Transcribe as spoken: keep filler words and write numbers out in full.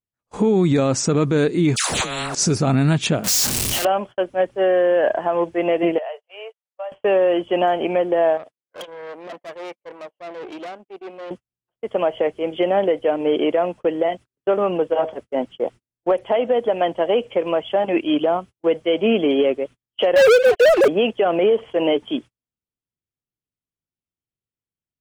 هو یا سبب ای سزانه نچاس. سلام خدمت همو بینری عزیز. باش جنان ایمیل منطقه کرمانشاه و ایلام بیریم تماشاکیم جنان لجامعه ایران کلن ظلم مضاعف بینچه و تایبت لمنطقه کرمانشاه و ایلام و دلیل یک شرایط یک جامعه سنتی